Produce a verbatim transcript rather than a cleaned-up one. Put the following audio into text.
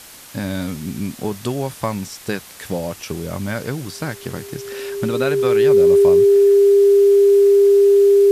Eh, och då fanns det ett kvar, tror jag. Men jag är osäker faktiskt. Men det var där det började i alla fall.